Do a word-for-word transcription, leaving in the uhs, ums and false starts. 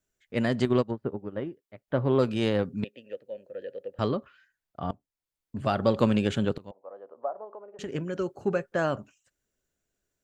এনায়েত যেগুলো বলছে ওগুলাই। একটা হলো গিয়ে মিটিং যত কম করা যায় তত ভালো। আ ভার্বাল কমিউনিকেশন যত কম করা যায় তত ভার্বাল কমিউনিকেশন এমনিতেও খুব একটা